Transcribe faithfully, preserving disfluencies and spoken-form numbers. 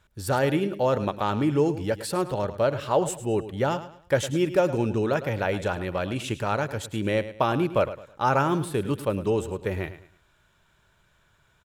زائرین اور مقامی لوگ یکساں طور پر ہاؤس بوٹ یا کشمیر کا گونڈولا کہلائی جانے والی شکارا کشتی میں پانی پر آرام سے لطف اندوز ہوتے ہیں۔